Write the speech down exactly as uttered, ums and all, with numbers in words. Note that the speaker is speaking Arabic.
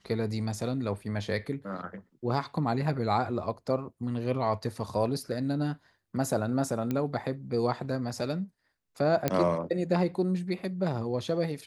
المشكلة دي مثلًا لو في مشاكل، آه. وهاحكم عليها بالعقل أكتر من غير عاطفة خالص، لإن أنا مثلًا، مثلًا لو باحب واحدة مثلًا، فأكيد آه. التاني ده هيكون مش بيحبها، هو شبهي في